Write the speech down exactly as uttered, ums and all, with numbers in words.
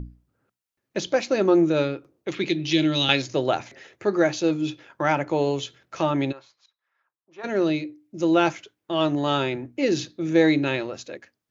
Especially among the, if we could generalize the left, progressives, radicals, communists. Generally, the left online is very nihilistic.